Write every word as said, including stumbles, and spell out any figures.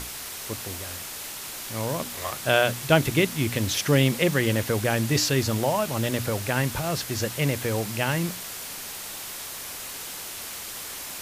football game. All right. right. Uh, don't forget, you can stream every N F L game this season live on N F L Game Pass. Visit N F L Game